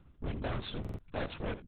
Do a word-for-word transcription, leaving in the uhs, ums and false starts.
like that's that's what